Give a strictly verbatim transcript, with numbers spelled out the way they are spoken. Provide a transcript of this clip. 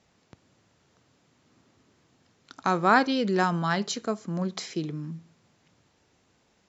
аварии для мальчиков мультфильм